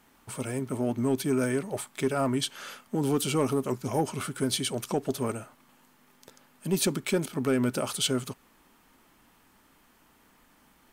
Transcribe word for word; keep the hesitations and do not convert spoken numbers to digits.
overheen, bijvoorbeeld multilayer of keramisch, om ervoor te zorgen dat ook de hogere frequenties ontkoppeld worden. Een niet zo bekend probleem met de achtenzeventig